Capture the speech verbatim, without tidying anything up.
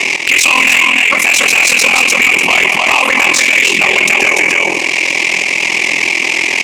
It's only Professor's ass is about to be played by our imagination. Know what to do.